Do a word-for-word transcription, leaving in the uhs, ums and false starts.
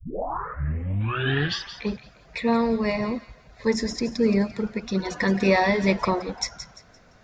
El Cromwell fue sustituido por pequeñas cantidades de Comet.